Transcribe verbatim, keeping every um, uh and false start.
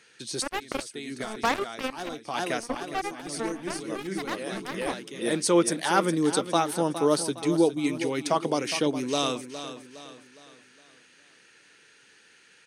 It's just you guys. I like podcasts. I like podcasts. Yeah, yeah. And so it's an avenue. It's a platform for us to do what we enjoy, talk about a show we love.